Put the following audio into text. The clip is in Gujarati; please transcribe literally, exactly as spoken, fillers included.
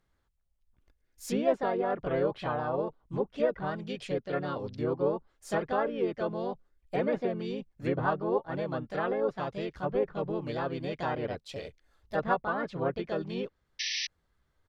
સીએસઆઈઆર પ્રયોગશાળાઓ મુખ્ય ખાનગી ક્ષેત્રના ઉદ્યોગો, સરકારી એકમો, એમએસએમઈ, વિભાગો અને મંત્રાલયો સાથે ખભે ખભો મિલાવીને કાર્યરત છે તથા પાંચ વર્ટિકલની